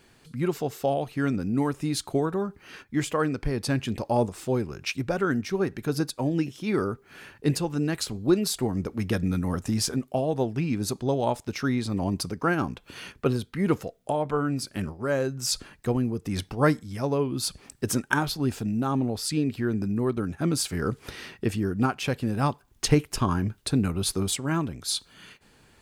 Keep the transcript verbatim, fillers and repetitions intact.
Beautiful fall here in the Northeast corridor, you're starting to pay attention to all the foliage. You better enjoy it because it's only here until the next windstorm that we get in the Northeast and all the leaves that blow off the trees and onto the ground. But it's beautiful auburns and reds going with these bright yellows. It's an absolutely phenomenal scene here in the Northern Hemisphere. If you're not checking it out, take time to notice those surroundings.